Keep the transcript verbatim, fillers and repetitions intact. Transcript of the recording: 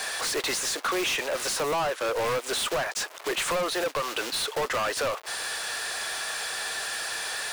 It is the secretion of the saliva or of the sweat, which flows in abundance or dries up.